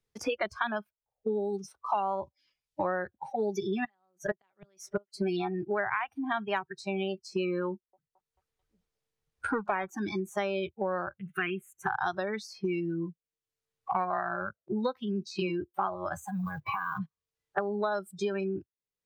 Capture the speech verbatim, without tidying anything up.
to take a ton of cold call or cold emails that, that really spoke to me, and where I can have the opportunity to provide some insight or advice to others who are looking to follow a similar path. I love doing